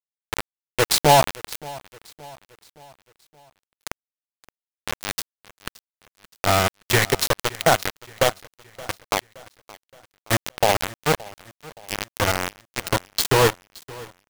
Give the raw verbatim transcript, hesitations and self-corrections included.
Smart, smart, smart, smart, smart. Uh, Jacobs. Story, story.